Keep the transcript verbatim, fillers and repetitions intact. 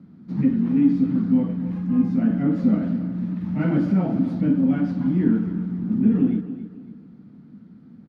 Release of her book, Inside Outside. I myself have spent the last year literally